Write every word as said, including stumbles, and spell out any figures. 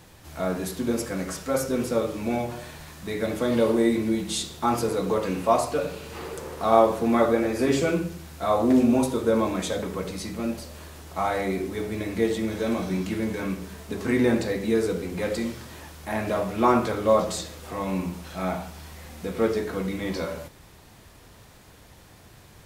Uh, the students can express themselves more. They can find a way in which answers are gotten faster. Uh, for my organization, uh, who most of them are my shadow participants, I, we have been engaging with them. I've been giving them the brilliant ideas I've been getting, and I've learned a lot from uh, the project coordinator.